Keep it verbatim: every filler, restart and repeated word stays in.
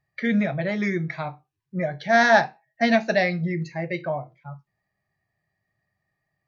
คือเหนือไม่ได้ลืมครับเหนือแค่ให้นักแสดงยืมใช้ไปก่อนครับ